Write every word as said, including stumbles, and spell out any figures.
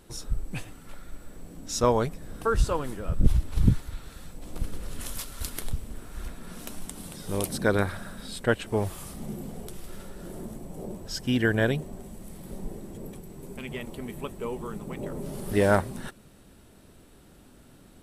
Sewing. First sewing job. So it's got a stretchable skeeter netting. And again, can be flipped over in the winter. Yeah.